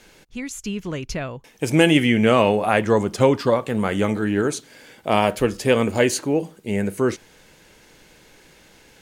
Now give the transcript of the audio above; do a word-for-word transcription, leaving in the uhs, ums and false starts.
Here's Steve Leto. As many of you know, I drove a tow truck in my younger years uh, towards the tail end of high school, and the first